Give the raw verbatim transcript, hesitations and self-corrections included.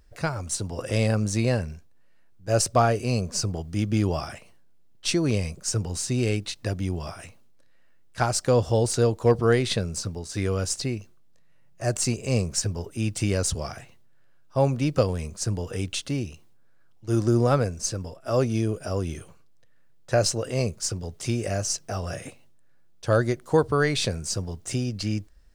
Com, symbol A M Z N. Best Buy Incorporated, symbol B B Y. Chewy Incorporated, symbol C H W Y. Costco Wholesale Corporation, symbol C O S T. Etsy Incorporated, symbol E T S Y. Home Depot Incorporated, symbol H D. Lululemon, symbol L U L U. Tesla Incorporated, symbol T S L A. Target Corporation, symbol T G.